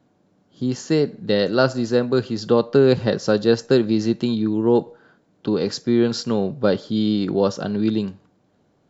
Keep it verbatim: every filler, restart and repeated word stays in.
he said that last December his daughter had suggested visiting Europe to experience snow but he was unwilling